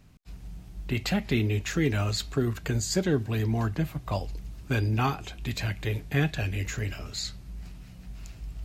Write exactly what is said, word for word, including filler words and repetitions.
Detecting neutrinos proved considerably more difficult than not detecting antineutrinos.